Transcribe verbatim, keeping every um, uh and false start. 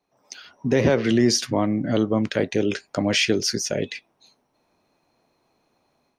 They have released one album titled "Commercial Suicide".